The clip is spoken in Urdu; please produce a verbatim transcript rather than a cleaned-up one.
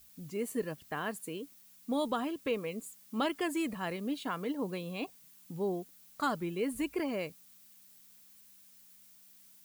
جس رفتار سے موبائل پیمنٹس مرکزی دھارے میں شامل ہو گئی ہیں وہ قابل ذکر ہے۔